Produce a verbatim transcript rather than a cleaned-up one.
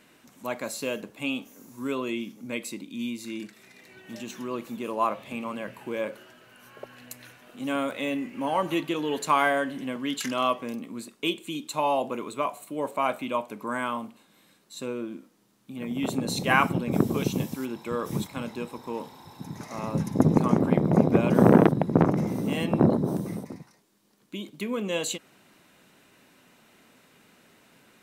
Like I said, the paint really makes it easy. You just really can get a lot of paint on there quick. You know, and my arm did get a little tired, you know, reaching up, and it was eight feet tall, but it was about four or five feet off the ground. So, you know, using the scaffolding and pushing it through the dirt was kind of difficult. Uh, concrete would be better. And be, doing this, you know,